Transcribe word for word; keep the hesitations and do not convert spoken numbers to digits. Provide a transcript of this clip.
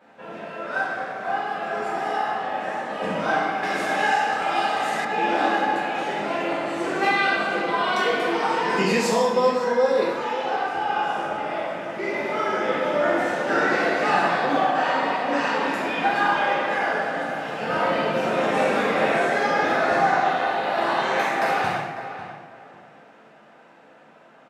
He just hold on to the leg.